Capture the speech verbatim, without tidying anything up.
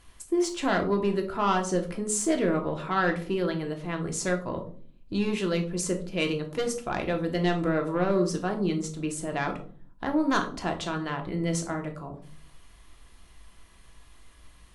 This chart will be the cause of considerable hard feeling in the family circle, usually precipitating a fistfight over the number of rows of onions to be set out. I will not touch on that in this article.